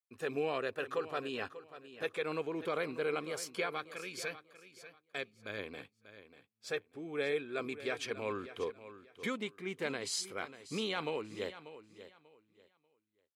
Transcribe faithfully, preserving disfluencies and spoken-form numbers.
Te muore per colpa mia, perché non ho voluto rendere la mia schiava a Crise? Ebbene, seppure ella mi piace molto, più di Clitenestra, mia moglie,